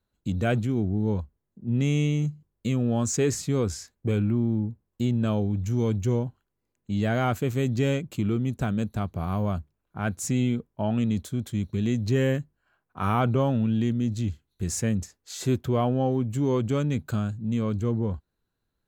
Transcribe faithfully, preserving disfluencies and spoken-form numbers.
ìdájí òwúrọ̀ ní ìwọ̀n Celsius pẹ̀lú ìnà ojú ọjọ́. Ìyára afẹ́fẹ́ jẹ́ kìlómítà mẹ́ta per hour àti ọ̀rìnnì tútù ìpele jẹ́ àádọ́rùn-ún lé méjì percent. Ṣètò àwọn ojú ọjọ́ nìkan ní Ọjọ́bọ̀.